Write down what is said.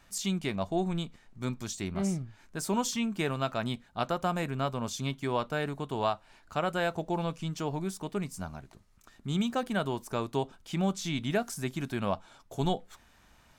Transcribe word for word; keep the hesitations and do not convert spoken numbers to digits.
神経が豊富に分布しています、うん、でその神経の中に温めるなどの刺激を与えることは体や心の緊張をほぐすことにつながると。耳かきなどを使うと気持ちいいリラックスできるというのはこの